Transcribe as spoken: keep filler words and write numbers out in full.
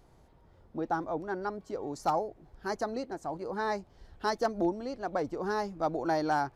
mười tám ống là năm triệu sáu, hai trăm lít là sáu triệu hai, hai trăm bốn mươi lít là bảy triệu hai và bộ này là